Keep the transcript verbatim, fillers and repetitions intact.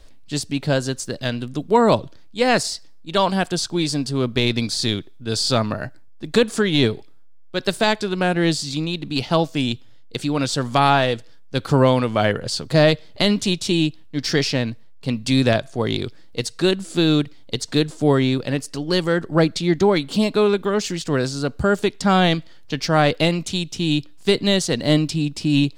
just because it's the end of the world. Yes, you don't have to squeeze into a bathing suit this summer. Good for you. But the fact of the matter is, is you need to be healthy if you want to survive the coronavirus, okay? N T T Nutrition can do that for you. It's good food, it's good for you, and it's delivered right to your door. You can't go to the grocery store. This is a perfect time to try N T T Fitness and N T T